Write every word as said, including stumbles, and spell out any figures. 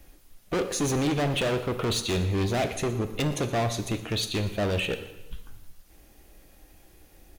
Brooks is an evangelical Christian who is active with InterVarsity Christian Fellowship.